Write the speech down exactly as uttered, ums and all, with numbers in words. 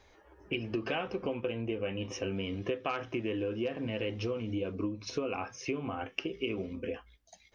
Il ducato comprendeva inizialmente parti delle odierne regioni di Abruzzo, Lazio, Marche e Umbria.